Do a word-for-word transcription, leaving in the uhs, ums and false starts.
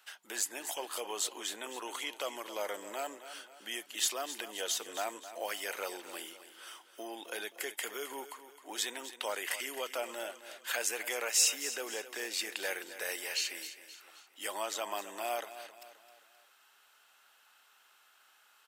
Bizning xalqimiz o'zining ruhiy tomirlaridan buyuk islom dunyosidan ayrilmay, ul elikka kibeguk o'zining tarixiy vatani hozirgi Rossiya davlati yerlarida yashaydi. Yangi zamonlar